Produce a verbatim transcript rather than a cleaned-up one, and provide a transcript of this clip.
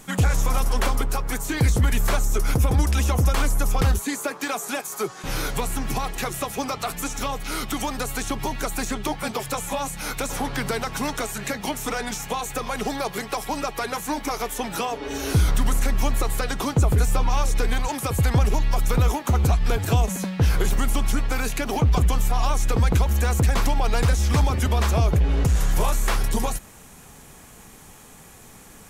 Cash verraten und damit tapeziere ich mir die Fresse. Vermutlich auf der Liste von M Cs seid ihr das Letzte. Was im Partcaps auf hundertachtzig Grad. Du wunderst dich und bunkerst dich im Dunkeln, doch das war's. Das Funkeln deiner Klunkers sind kein Grund für deinen Spaß. Denn mein Hunger bringt auch hundert deiner Flunkerer zum Grab. Du bist kein Grundsatz, deine Kundschaft ist am Arsch. Denn den Umsatz, den mein Hund macht, wenn er rumkackt, hat mein Gras. Ich bin so ein Typ, der dich gern rund macht und verarscht. Denn mein Kopf, der ist kein Dummer, nein, der schlummert über den Tag. Was? Du machst